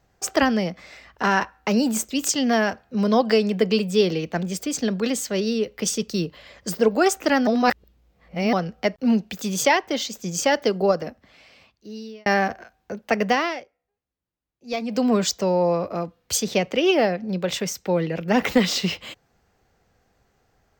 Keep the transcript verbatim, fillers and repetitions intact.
стороны, они действительно многое не доглядели, и там действительно были свои косяки. С другой стороны, он, это пятидесятые, шестидесятые годы. И тогда я не думаю, что психиатрия, небольшой спойлер, да, к нашей